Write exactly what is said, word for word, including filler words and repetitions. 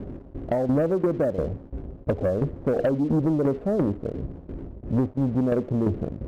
I'll never get better. Okay, so are you even going to try anything? This is a genetic condition.